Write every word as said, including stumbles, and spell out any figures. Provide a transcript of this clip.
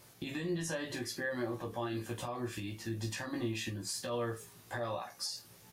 He then decided to experiment with applying photography to the determination of stellar parallax.